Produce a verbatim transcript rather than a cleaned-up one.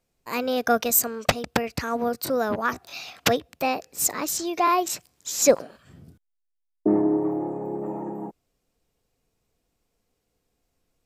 I need to go get some paper towel to uh, wipe that. So I see you guys soon.